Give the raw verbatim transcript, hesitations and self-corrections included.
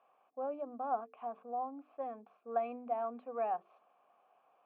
William Buck has long since lain down to rest.